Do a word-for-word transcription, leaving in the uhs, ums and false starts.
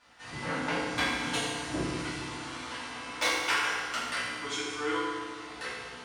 Push it through.